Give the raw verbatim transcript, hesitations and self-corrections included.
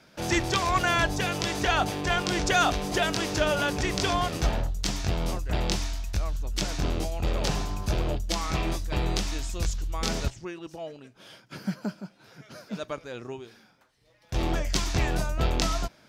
Cicciona, Gianluca, Gianluca, Gianluca, la cicciona. Really bony. Es la parte del rubio.